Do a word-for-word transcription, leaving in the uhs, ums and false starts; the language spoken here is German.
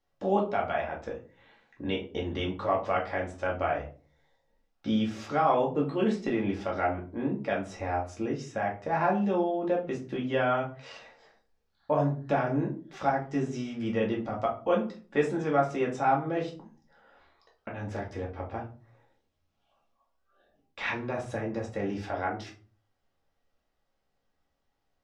Brot dabei hatte. Nee, in dem Korb war keins dabei. Die Frau begrüßte den Lieferanten ganz herzlich, sagte, hallo, da bist du ja. Und dann fragte sie wieder den Papa, und, wissen Sie, was Sie jetzt haben möchten? Und dann sagte der Papa, kann das sein, dass der Lieferant